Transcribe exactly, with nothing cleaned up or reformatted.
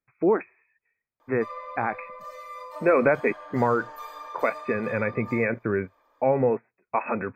force this action? No, that's a smart question, and I think the answer is almost one hundred